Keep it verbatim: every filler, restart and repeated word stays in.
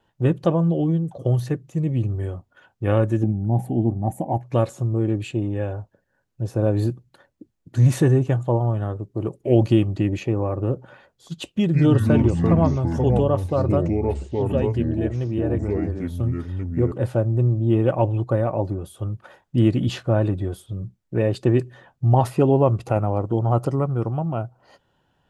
Web tabanlı oyun konseptini bilmiyor. Ya dedim nasıl olur? Nasıl atlarsın böyle bir şeyi ya? Mesela biz lisedeyken falan oynardık, böyle O Game diye bir şey vardı. Hiçbir Bir görsel yok. görsel yok. Tamamen Tamamen fotoğraflardan uzay fotoğraflardan gemilerini bir yere uzay gönderiyorsun. gemilerini bir Yok yere. efendim, bir yeri ablukaya alıyorsun. Bir yeri işgal ediyorsun. Veya işte bir mafyalı olan bir tane vardı. Onu hatırlamıyorum ama